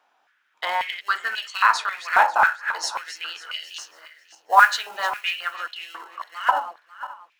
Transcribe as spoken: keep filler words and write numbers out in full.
And within the classroom, what I thought was sort of neat is watching them being able to do a lot of